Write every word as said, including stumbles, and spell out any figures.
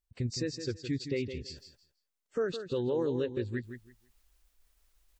consists of two stages. First, the lower lip is re